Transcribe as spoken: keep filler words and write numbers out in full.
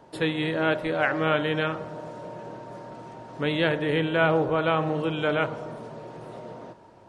سيئات أعمالنا من يهده الله فلا مضل له